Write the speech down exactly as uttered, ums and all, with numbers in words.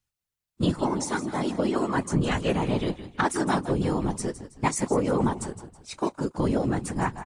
日本三大五葉松に挙げられる、東五葉松、那須五葉松、四国五葉松が